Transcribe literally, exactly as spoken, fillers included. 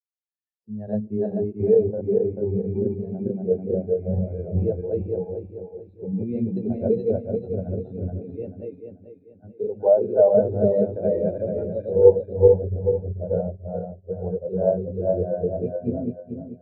señalan que hay diversas contribuciones a la conviviente en la cabeza, la cabeza, la cabeza, la cabeza, ante lo cual la base de crear para para para la víctima.